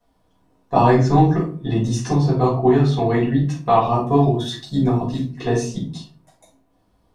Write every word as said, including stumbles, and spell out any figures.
Par exemple, les distances à parcourir sont réduites par rapport au ski nordique classique.